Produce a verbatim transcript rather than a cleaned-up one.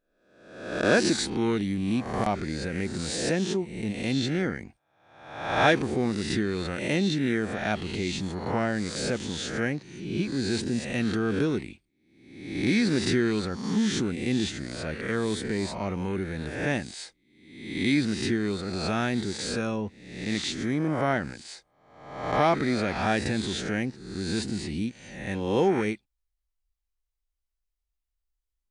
Let's explore the unique properties that make them essential in engineering. High-performance materials are engineered for applications requiring exceptional strength, heat resistance, and durability. These materials are crucial in industries like aerospace, automotive, and defense. These materials are designed to excel in extreme environments. Properties like high tensile strength, resistance to heat, and low weight